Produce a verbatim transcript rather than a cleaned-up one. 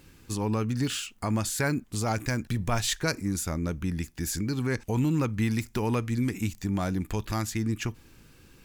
olabilir ama sen zaten bir başka insanla birliktesindir ve onunla birlikte olabilme ihtimalin, potansiyelin çok